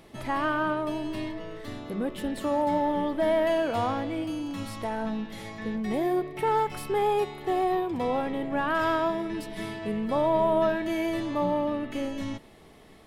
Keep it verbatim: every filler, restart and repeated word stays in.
town. The merchants roll their awnings down. The milk trucks make their morning rounds in morning Morgan